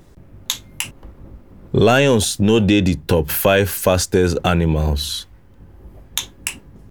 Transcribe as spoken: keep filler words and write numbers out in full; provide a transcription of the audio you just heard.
Lions no dey the top five fastest animals.